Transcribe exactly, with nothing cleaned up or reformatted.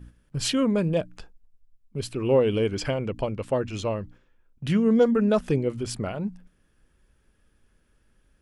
Monsieur Manette, Mister Lorry laid his hand upon Defarge's arm, do you remember nothing of this man?